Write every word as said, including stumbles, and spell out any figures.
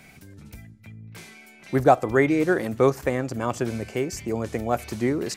We've got the radiator and both fans mounted in the case. The only thing left to do is